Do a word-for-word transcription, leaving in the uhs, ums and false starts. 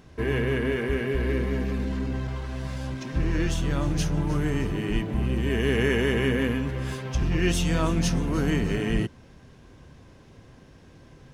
只向水边，只向水